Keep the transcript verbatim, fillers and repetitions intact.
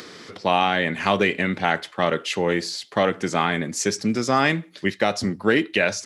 apply and how they impact product choice, product design, and system design. We've got some great guests